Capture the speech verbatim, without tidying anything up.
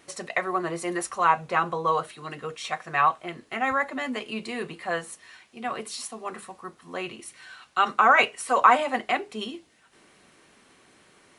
list of everyone that is in this collab down below if you want to go check them out. And, and I recommend that you do because, you know, it's just a wonderful group of ladies. Um, all right, so I have an empty